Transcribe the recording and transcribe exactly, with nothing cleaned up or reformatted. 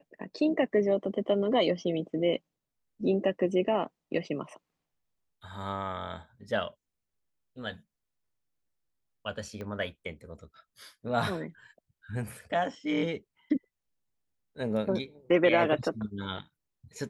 金閣寺を建てたのが義満で、銀閣寺が義政。ああ、じゃあ、今、私がまだいってんってことか。うわ、ね、難しい。なんか、レベル上がっちゃった。ちょっ